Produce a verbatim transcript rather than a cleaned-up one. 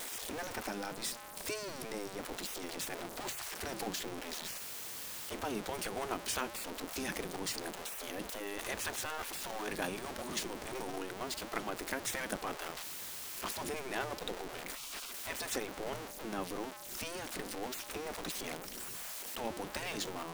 είναι να καταλάβεις τι είναι η αποτυχία για σένα, πώς θα υποξιορίζεις. Είπα λοιπόν και εγώ να ψάξω το τι ακριβώς είναι η αποτυχία και έψαξα στο εργαλείο που χρησιμοποιούμε όλοι μας και πραγματικά ξέρει τα πάντα. Αυτό δεν είναι άλλο από το Google. Έψαξα λοιπόν να βρω τι ακριβώς είναι η αποτυχία. Το αποτέλεσμα